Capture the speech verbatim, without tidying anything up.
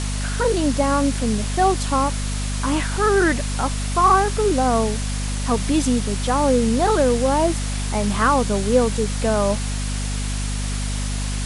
Coming down from the hilltop, I heard afar below how busy the jolly miller was and how the wheel did go.